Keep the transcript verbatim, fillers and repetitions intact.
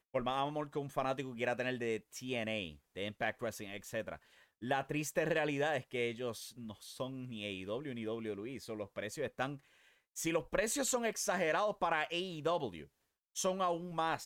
por más amor que un fanático quiera tener de T N A, de Impact Wrestling, etcétera, la triste realidad es que ellos no son ni A E W ni W W E. So, los precios están... Si los precios son exagerados para A E W, son aún más